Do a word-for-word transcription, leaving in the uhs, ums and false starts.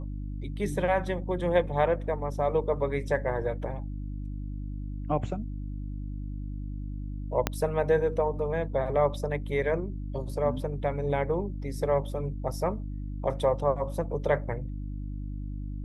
किस राज्य को जो है भारत का मसालों का बगीचा कहा जाता है? ऑप्शन। ऑप्शन मैं दे देता हूँ तुम्हें। पहला ऑप्शन है केरल, दूसरा ऑप्शन तमिलनाडु, तीसरा ऑप्शन असम और चौथा ऑप्शन उत्तराखंड।